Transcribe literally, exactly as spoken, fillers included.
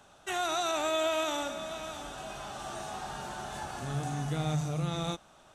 قهران